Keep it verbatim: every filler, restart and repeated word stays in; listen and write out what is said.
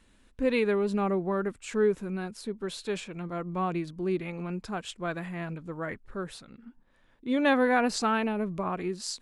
Pity there was not a word of truth in that superstition about bodies bleeding when touched by the hand of the right person. You never got a sign out of bodies.